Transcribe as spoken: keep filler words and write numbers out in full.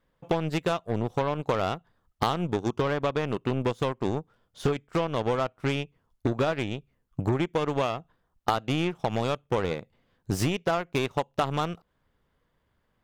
পঞ্জিকা অনুসৰণ কৰা আন বহুতৰে বাবে নতুন বছৰটো চৈত্ৰ নৱৰাত্ৰি, উগাৰি, গুড়ি পড়ৱা আদিৰ সময়ত পৰে, যি তাৰ কেইসপ্তাহমান